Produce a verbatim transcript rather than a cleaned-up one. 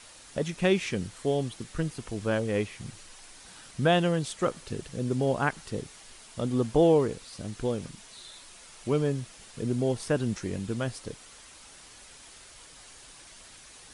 Education forms the principal variation. Men are instructed in the more active and laborious employments, women in the more sedentary and domestic.